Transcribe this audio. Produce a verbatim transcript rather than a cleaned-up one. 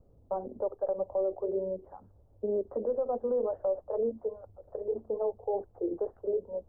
доктора Миколи Кулініча. І це дуже важливо, що австралійці, австралійські науковці, дослідники,